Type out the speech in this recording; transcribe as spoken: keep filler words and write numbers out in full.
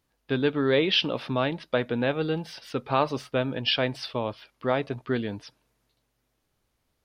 The liberation of minds by benevolence surpasses them and shines forth, bright and brilliant.